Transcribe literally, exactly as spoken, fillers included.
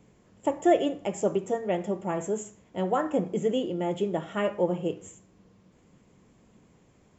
Factor in exorbitant rental prices and one can easily imagine the high overheads